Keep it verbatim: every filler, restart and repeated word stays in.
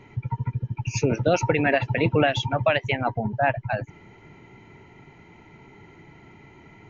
Sus dos primeras películas no parecían apuntar al cine.